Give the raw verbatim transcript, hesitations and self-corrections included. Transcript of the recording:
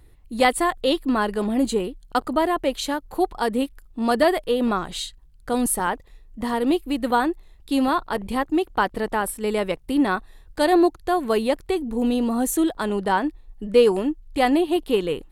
याचा एक मार्ग म्हणजे अकबरापेक्षा खूप अधिक मदद ए माश कंसात धार्मिक विद्वान किंवा आध्यात्मिक पात्रता असलेल्या व्यक्तींना करमुक्त वैयक्तिक भूमी महसूल अनुदान देऊन त्याने हे केले.